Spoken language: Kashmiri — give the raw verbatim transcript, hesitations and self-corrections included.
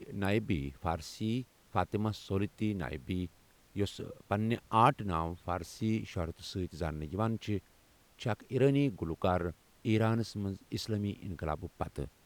نایبی فارسی فاطمہ سولاتی نایبی یۄس پننہِ آرٹ نام فارسی شہرتہٕ سۭتۍ زاننہٕ یِوان چھِ، چھےٚ اکھ ایرانی گلوکار ایرانس منٛز اسلٲمی انقلابہٕ پتہٕ۔